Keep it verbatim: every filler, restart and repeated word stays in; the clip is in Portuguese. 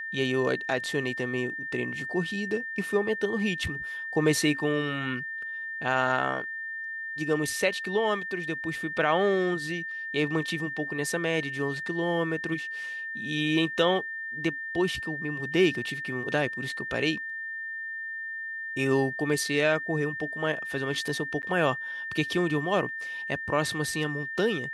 E aí eu a- adicionei também o treino de corrida e fui aumentando o ritmo. Comecei com, ah, digamos, sete quilômetros, depois fui para onze, e aí mantive um pouco nessa média de onze quilômetros. E então, depois que eu me mudei, que eu tive que me mudar, e por isso que eu parei, eu comecei a correr um pouco mais, fazer uma distância um pouco maior. Porque aqui onde eu moro é próximo assim à montanha.